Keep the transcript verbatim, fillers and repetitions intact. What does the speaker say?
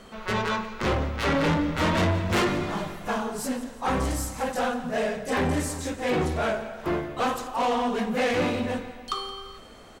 A thousand artists have done their damnedest to paint her, but all in vain.